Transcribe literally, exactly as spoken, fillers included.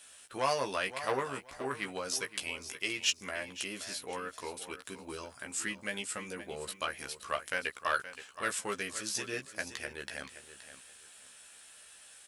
To all alike, however poor he was that came, the aged man gave his oracles with good will, and freed many from their woes by his prophetic art, wherefore they visited and tended him.